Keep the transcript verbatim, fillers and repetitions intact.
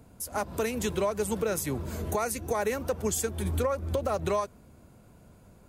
Apreende drogas no Brasil. Quase quarenta por cento de toda a droga